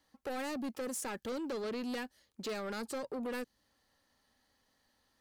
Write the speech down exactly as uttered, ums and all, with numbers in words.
पोळ्या भितर सांठोवन दवरिल्ल्या जेवणाचो उगडास